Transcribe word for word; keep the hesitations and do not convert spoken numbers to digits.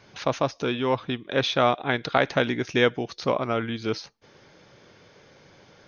verfasste Joachim Escher ein dreiteiliges Lehrbuch zur Analysis.